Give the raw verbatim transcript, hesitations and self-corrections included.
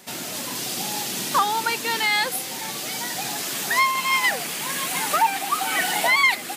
Oh my goodness!